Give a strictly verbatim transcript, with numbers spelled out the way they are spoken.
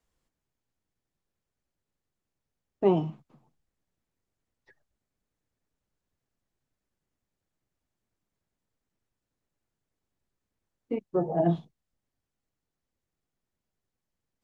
Sí, sí, total.